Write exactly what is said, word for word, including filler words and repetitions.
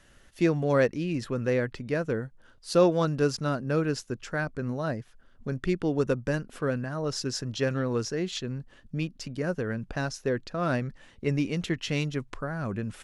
feel more at ease when they are together, so one does not notice the trap in life when people with a bent for analysis and generalization meet together and pass their time in the interchange of proud and